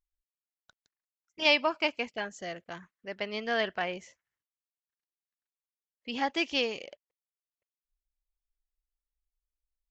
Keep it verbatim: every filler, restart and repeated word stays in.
Sí, hay bosques que están cerca, dependiendo del país. Fíjate que